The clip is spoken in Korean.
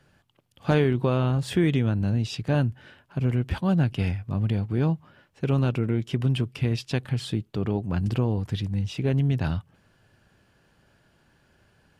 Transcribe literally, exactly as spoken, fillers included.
화요일과 수요일이 만나는 이 시간 하루를 평안하게 마무리하고요. 새로운 하루를 기분 좋게 시작할 수 있도록 만들어 드리는 시간입니다.